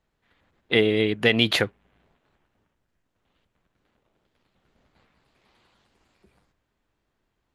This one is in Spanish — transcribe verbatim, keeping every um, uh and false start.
Eh, de nicho.